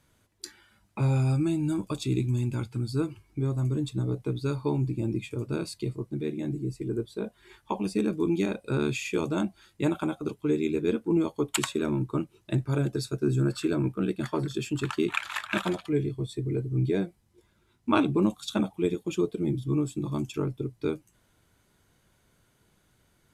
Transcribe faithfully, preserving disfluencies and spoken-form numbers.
A, men nom ochaylik mening dartimizni. Bu yoqdan birinchi navbatda biza home degandik shu yoqda, scaffoldni bergandik esinglarda bo'lsa. Xohlasanglar bunga e, shu yoqdan yana qanaqadir qulayliklar berib, uni yoqqa o'tkazishinglar mumkin. Ya'ni parametr sifatida jo'natishinglar mumkin, lekin hozircha shunchaki qanaqa qulaylik qo'shsak bo'ladi bunga. Mayli, buni hech qanaqa qulaylik qo'shib o'tirmaymiz. Buni shundoq ham chiroyli turibdi.